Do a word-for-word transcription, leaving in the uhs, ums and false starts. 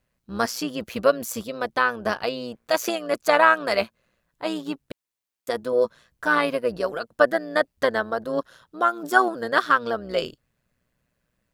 ꯃꯁꯤꯒꯤ ꯐꯤꯚꯝꯁꯤꯒꯤ ꯃꯇꯥꯡꯗ ꯑꯩ ꯇꯁꯦꯡꯅ ꯆꯔꯥꯡꯅꯔꯦ꯫ ꯑꯩꯒꯤ ꯄꯦꯟꯠ ꯑꯗꯨ ꯀꯥꯏꯔꯒ ꯌꯧꯔꯛꯄꯗ ꯅꯠꯇꯅ ꯃꯗꯨ ꯃꯥꯡꯖꯧꯅꯅ ꯍꯥꯡꯂꯝꯂꯦ꯫